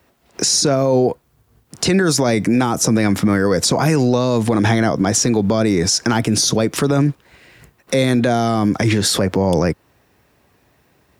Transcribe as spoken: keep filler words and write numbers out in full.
so Tinder's like not something I'm familiar with. So I love when I'm hanging out with my single buddies and I can swipe for them. And um, I just swipe all like